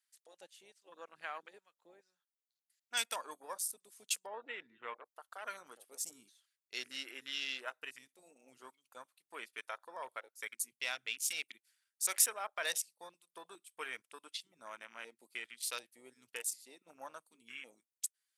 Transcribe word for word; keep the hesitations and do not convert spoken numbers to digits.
Ponta título, agora no Real, mesma coisa. Não, então, eu gosto do futebol dele, joga pra caramba, tipo assim, ele, ele apresenta um, um jogo em campo que, pô, é espetacular, o cara consegue desempenhar bem sempre. Só que, sei lá, parece que quando todo, tipo, por exemplo, todo time não, né, mas porque a gente só viu ele no P S G, no Mônaco, ninguém,